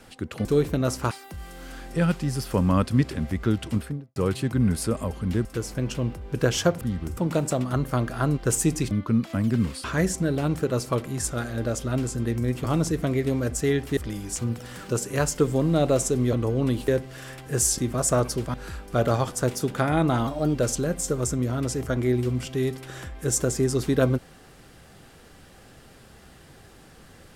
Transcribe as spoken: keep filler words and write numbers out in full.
getrunken durch, wenn das Fach. Er hat dieses Format mitentwickelt und findet solche Genüsse auch in der Das fängt schon mit der Schöpfbibel von ganz am Anfang an. Das zieht sich ein Genuss. Heißende Land für das Volk Israel, das Land ist, in dem Milch Johannesevangelium erzählt wird, fließen. Das erste Wunder, das im Honig wird, ist die Wasser zu, bei der Hochzeit zu Kana. Und das letzte, was im Johannesevangelium steht, ist, dass Jesus wieder mit